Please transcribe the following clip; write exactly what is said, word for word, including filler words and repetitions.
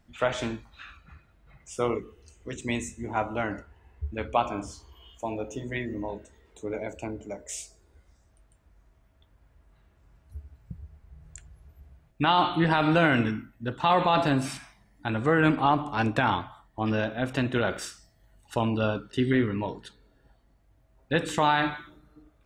pressing slowly, which means you have learned the buttons from the T V remote to the F ten Plex. Now you have learned the power buttons and the volume up and down on the F ten Deluxe from the T V remote. Let's try